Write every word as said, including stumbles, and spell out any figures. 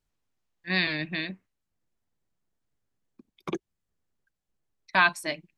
Hmm. Toxic.